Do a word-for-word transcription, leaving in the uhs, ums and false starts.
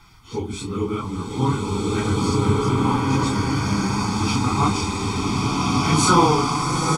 Focus a little bit on the recording, and so